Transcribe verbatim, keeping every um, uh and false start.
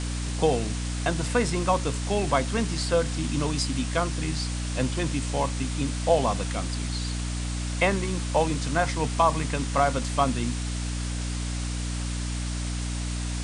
coal and the phasing out of coal by twenty thirty in O E C D countries and twenty forty in all other countries. Ending all international public and private funding